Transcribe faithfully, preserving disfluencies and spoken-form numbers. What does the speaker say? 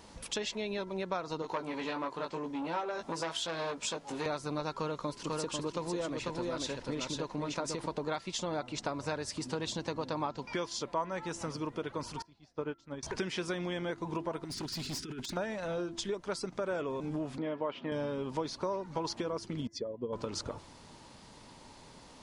Wcześniej nie, nie bardzo dokładnie wiedziałem akurat o Lubinie, ale my zawsze przed wyjazdem na taką rekonstrukcję przygotowujemy się, to znaczy mieliśmy dokumentację fotograficzną, jakiś tam zarys historyczny tego tematu. Piotr Szczepanek, jestem z grupy rekonstrukcji historycznej. Tym się zajmujemy jako grupa rekonstrukcji historycznej, czyli okresem P R L u, głównie właśnie wojsko polskie oraz milicja obywatelska.